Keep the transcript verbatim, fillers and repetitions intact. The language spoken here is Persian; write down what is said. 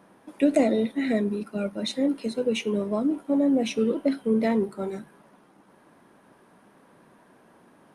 دو دقیقه هم بیکار باشن کتابشونو وا میکنن و شروع به خوندن میکنن